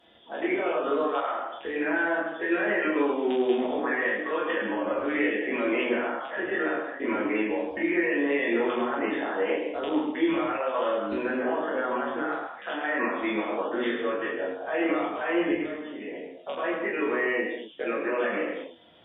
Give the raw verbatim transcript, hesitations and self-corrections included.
အဓိကတော့သူတို့ကစိန်နှန်းစိန်နှန်းရေလိုမဟုတ်ပဲ project ပေါ့နော်သူရဲ့စီမံကိန်းကဆယ်ရှစ်လစီမံကိန်းပေါ့ပြီးခဲ့တဲ့နှစ်နိုဝင်ဘာနေစတယ်အခုပြီးမှာတော့၂၀၁၅မတ်လဆယ့်ငါးရက်မှာပြီးမှာပေါ့သူရဲ့ project ကအဲ့ဒီမှာအပိုင်းလေးပိုင်းရှိတယ်အပိုင်းတစ်လို့ပဲကျွန်တော်ပြောလိုက်မယ်